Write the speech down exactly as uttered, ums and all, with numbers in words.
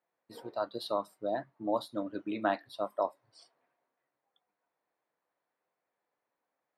It works with other software, most notably Microsoft Office.